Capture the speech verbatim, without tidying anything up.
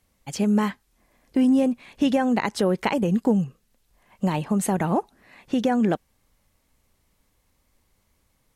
trên ma. Tuy nhiên, Hee-kyung đã chối cãi đến cùng. Ngày hôm sau đó, Hee-kyung lập